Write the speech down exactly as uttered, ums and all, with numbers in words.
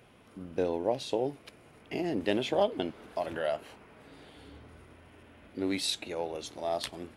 Bill Russell, and Dennis Rodman autograph. Luis Sciola's the last one.